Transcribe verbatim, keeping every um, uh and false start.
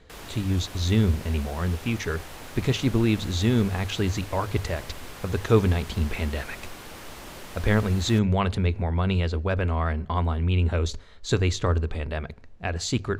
to use Zoom anymore in the future because she believes Zoom actually is the architect of the COVID nineteen pandemic. Apparently, Zoom wanted to make more money as a webinar and online meeting host, so they started the pandemic at a secret